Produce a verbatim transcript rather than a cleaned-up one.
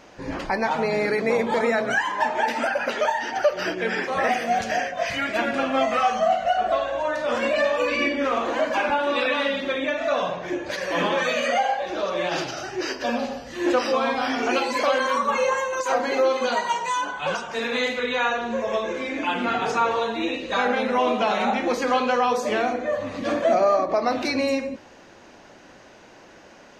Anak ni Rene Imperial. Future ng mga vlog. Totoo ito. Rene Imperial to. Ito, yan. Siya po ay anak star Carmen Ronda. Anak ni Rene Imperial. Anak asawa ni Carmen Ronda. Hindi po si Ronda Rousey, ha? Oh, pamangkin ni